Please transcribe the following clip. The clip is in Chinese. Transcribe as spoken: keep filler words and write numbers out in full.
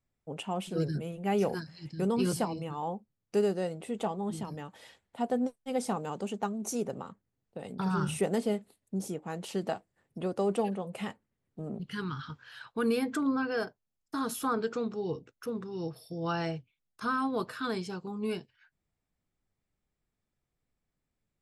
超市里有的，面应该有是的，有的，有那种有的，有的。小苗，对对对，你去找那种有的。小苗，它的那那个小苗都是当季的嘛，对，你就是啊，选那些你喜欢吃的，你就都种种看，嗯，你看嘛哈，我连种那个大蒜都种不种不活哎。他我看了一下攻略，